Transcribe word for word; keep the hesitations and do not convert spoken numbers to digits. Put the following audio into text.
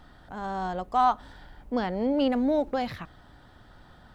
เอ่อแล้วก็เหมือนมีน้ำมูกด้วยค่ะ